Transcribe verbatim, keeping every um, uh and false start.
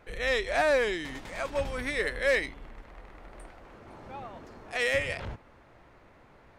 Hey, hey, I'm over here. Hey. Go. Hey, hey.